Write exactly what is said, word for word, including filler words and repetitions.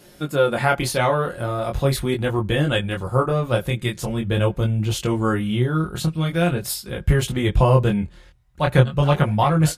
The, the Happy Sour, uh, a place we had never been, I'd never heard of. I think it's only been open just over a year or something like that. It's, it appears to be a pub and like a but like a modernist